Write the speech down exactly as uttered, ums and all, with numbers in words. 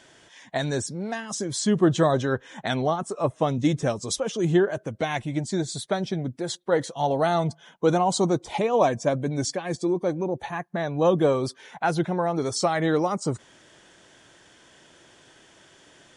and this massive supercharger and lots of fun details, especially here at the back. You can see the suspension with disc brakes all around, but then also the taillights have been disguised to look like little Pac-Man logos. As we come around to the side here, lots of